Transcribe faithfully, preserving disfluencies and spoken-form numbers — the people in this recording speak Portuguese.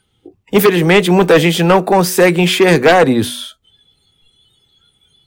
Infelizmente, muita gente não consegue enxergar isso.